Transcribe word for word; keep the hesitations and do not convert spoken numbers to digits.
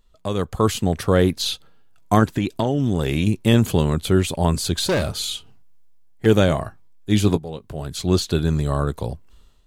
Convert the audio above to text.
other personal traits aren't the only influencers on success. Here they are. These are the bullet points listed in the article.